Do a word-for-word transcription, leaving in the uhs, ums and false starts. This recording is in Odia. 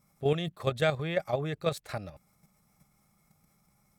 ପୁଣି ଖୋଜାହୁଏ ଆଉ ଏକ ସ୍ଥାନ ।